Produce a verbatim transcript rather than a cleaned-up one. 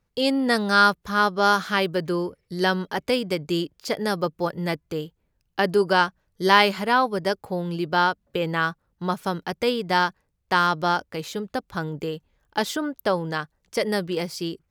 ꯏꯟꯅ ꯉꯥ ꯐꯥꯕ ꯍꯥꯏꯕꯗꯨ ꯂꯝ ꯑꯇꯩꯗꯗꯤ ꯆꯠꯅꯕ ꯄꯣꯠ ꯅꯠꯇꯦ, ꯑꯗꯨꯒ ꯂꯥꯏ ꯍꯔꯥꯎꯕꯗ ꯈꯣꯡꯂꯤꯕ ꯄꯦꯅꯥ ꯃꯐꯝ ꯑꯇꯩꯗ ꯇꯥꯕ ꯀꯩꯁꯨꯝꯇ ꯐꯪꯗꯦ, ꯑꯁꯨꯝ ꯇꯧꯅ ꯆꯠꯅꯕꯤ ꯑꯁꯤ